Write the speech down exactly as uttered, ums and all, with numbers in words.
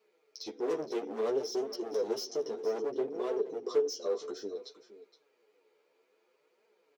Die Bodendenkmale sind in der Liste der Bodendenkmale in Britz aufgeführt.